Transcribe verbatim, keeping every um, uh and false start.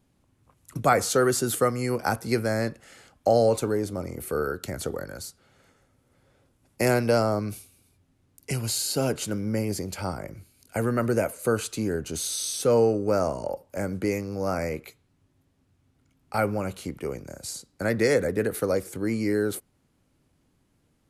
buy services from you at the event, all to raise money for cancer awareness. And um, it was such an amazing time. I remember that first year just so well and being like, I want to keep doing this. And I did. I did it for like three years.